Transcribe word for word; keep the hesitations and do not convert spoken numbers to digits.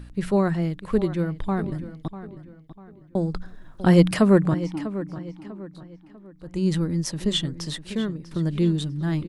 Before I had quitted your apartment, old, I had covered my, had covered my, had covered my, but these were insufficient to secure me from the dews of night.